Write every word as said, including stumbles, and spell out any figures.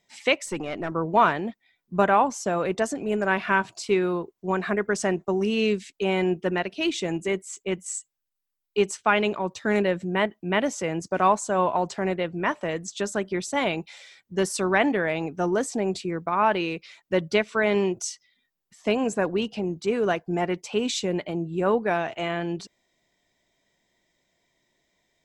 fixing it, number one, but also it doesn't mean that I have to one hundred percent believe in the medications. It's, it's, it's finding alternative med- medicines, but also alternative methods, just like you're saying, the surrendering, the listening to your body, the different things that we can do, like meditation and yoga and